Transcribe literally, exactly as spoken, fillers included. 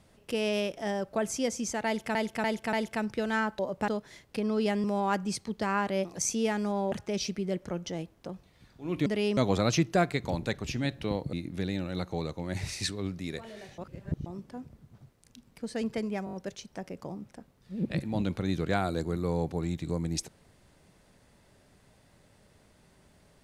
che eh, qualsiasi sarà il, il, il, il campionato che noi andremo a disputare siano partecipi del progetto. Un'ultima cosa, la città che conta, ecco ci metto il veleno nella coda come si suol dire. Qual è la città che conta? Cosa intendiamo per città che conta? Eh, il mondo imprenditoriale, quello politico, amministrativo.